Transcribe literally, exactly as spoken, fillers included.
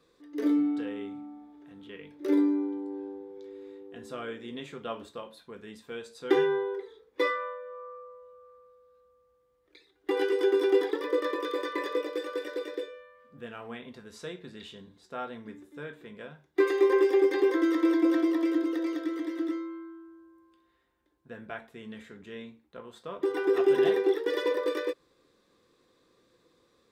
D and G. And so the initial double stops were these first two. Then I went into the C position, starting with the third finger, then back to the initial G double stop, up the neck,